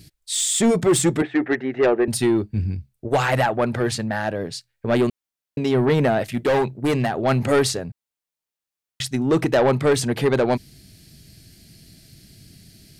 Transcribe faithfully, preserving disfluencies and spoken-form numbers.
super, super, super detailed into mm-hmm. why that one person matters and why you'll in the arena if you don't win that one person. Actually look at that one person or care about that one